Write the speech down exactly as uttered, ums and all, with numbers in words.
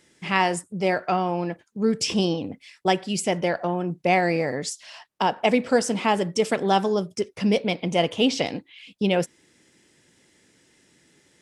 has their own routine. Like you said, their own barriers. Uh, every person has a different level of de- commitment and dedication, you know.